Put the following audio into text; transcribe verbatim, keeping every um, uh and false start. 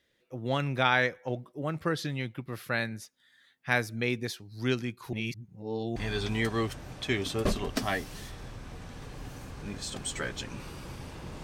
one guy or one person in your group of friends has made this really cool. Oh. And there's a new roof too, so it's a little tight. Needs some stretching.